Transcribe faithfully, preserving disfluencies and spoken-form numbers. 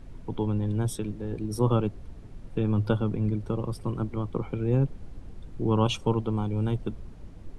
برضه من الناس اللي اللي ظهرت في منتخب إنجلترا أصلا قبل ما تروح الريال. وراشفورد مع اليونايتد